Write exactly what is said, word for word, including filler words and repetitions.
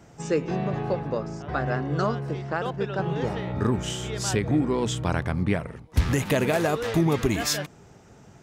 Seguimos con vos para no dejar de cambiar. Rus, seguros para cambiar. Descarga la app Puma Pris.